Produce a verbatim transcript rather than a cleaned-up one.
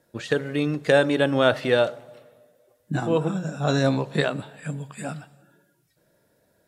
وشر كاملا وافيا. نعم، هذا يوم القيامة، يوم القيامة.